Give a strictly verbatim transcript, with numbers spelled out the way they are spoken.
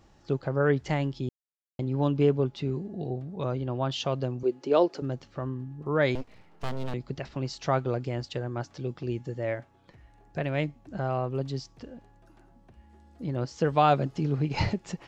look are very tanky, and you won't be able to uh, you know one-shot them with the ultimate from Rey, then you know you could definitely struggle against Jedi Master Luke lead there. But anyway, uh, let's just uh, you know survive until we get